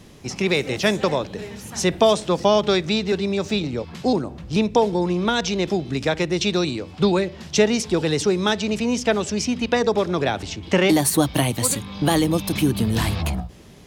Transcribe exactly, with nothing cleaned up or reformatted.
Scrivete cento volte: se posto foto e video di mio figlio, uno, gli impongo un'immagine pubblica che decido io. due, c'è il rischio che le sue immagini finiscano sui siti pedopornografici. tre, la sua privacy vale molto più di un like.